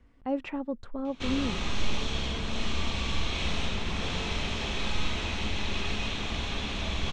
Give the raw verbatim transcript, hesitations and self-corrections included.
I have traveled twelve leagues.